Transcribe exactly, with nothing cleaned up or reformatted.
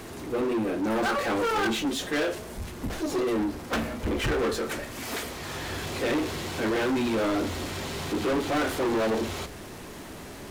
running a nozzle calibration script and make sure it works okay. Okay, I ran the, uh, the build platform level